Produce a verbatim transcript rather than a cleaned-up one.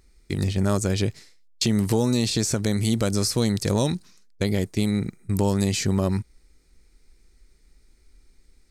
že naozaj, že čím voľnejšie sa viem hýbať so svojím telom, tak aj tým voľnejšiu mám